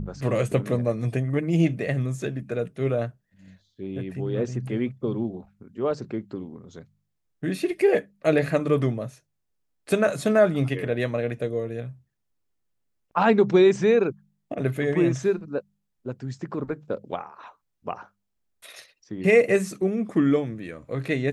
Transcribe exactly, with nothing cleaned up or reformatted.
Vas con Bro, la esta primera. pregunta no tengo ni idea, no sé literatura. No Sí, voy a tengo ni decir que idea. Víctor Hugo. Yo voy a decir que Víctor Hugo, no sé. Voy a decir que Alejandro Dumas. Suena, suena a alguien que Ok. crearía Margarita Gabriel. ¡Ay, no puede ser! Ah, le No pegué puede bien. ser. La, la tuviste correcta. ¡Wow! Va. Sigue. ¿Qué es un culombio? Ok,